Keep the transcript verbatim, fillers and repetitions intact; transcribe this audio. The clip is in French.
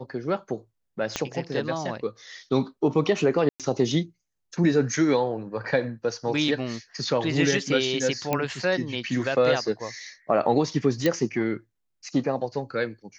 que joueur pour bah, surprendre tes Exactement, adversaires, ouais. quoi. Donc, au poker, je suis d'accord, il y a une stratégie. Tous les autres jeux, hein, on ne va quand même pas se Oui, mentir, bon, que ce soit tous les autres jeux, roulette, c'est machine à c'est pour sous, le tout ce qui fun, est du mais pile tu ou vas face. perdre, quoi. Voilà. En gros, ce qu'il faut se dire, c'est que ce qui est hyper important quand même quand tu